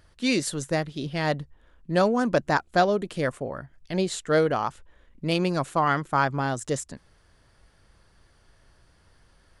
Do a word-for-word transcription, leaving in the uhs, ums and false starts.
excuse was that he had no one but that fellow to care for, and he strode off, naming a farm five miles distant.